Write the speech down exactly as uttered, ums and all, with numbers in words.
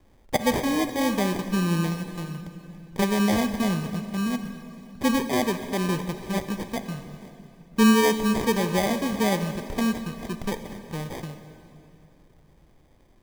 The sanitary date between you and the is a nice name and another to be added to the list of threatened sentences when you will consider their deserving the punishment you put